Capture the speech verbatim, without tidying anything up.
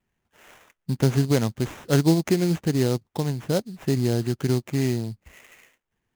Entonces, bueno, pues algo que me gustaría comenzar sería, yo creo que